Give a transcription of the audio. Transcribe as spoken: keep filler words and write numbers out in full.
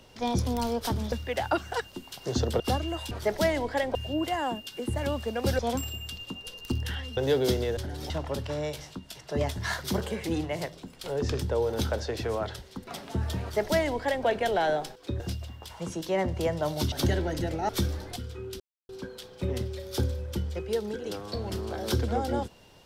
Tienes un novio, Carmen. Lo esperaba. ¿Me sorprenderlo? ¿Se puede dibujar en cura? Es algo que no me lo... ¿Quiero? Entendió que viniera. Yo porque estoy acá, porque vine. A veces está bueno dejarse llevar. Se puede dibujar en cualquier lado. Ni siquiera entiendo mucho. ¿Cualquier, cualquier lado? Sí. Te pido mil disculpas. No, no, no, no.